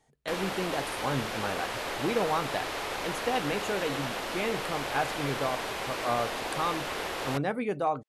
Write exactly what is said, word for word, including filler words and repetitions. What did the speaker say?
everything that's fun in my life. We don't want that. Instead, make sure that you can come asking your dog to, uh, to come, and whenever your dog